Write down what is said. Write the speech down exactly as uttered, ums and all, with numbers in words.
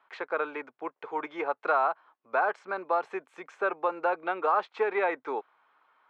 ಪ್ರೇಕ್ಷಕರಲ್ಲಿದ್ದ ಪುಟ್ಟ ಹುಡುಗಿ ಹತ್ರ ಬ್ಯಾಟ್ಸ್ಮನ್ ಬಾರ್ಸಿದ್ ಸಿಕ್ಸರ್ ಬಂದಾಗ ನಂಗೆ ಆಶ್ಚರ್ಯ ಆಯ್ತು.